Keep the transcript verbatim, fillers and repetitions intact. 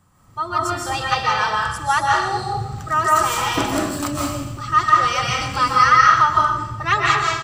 Power supply adalah suatu proses hardware di mana perangkat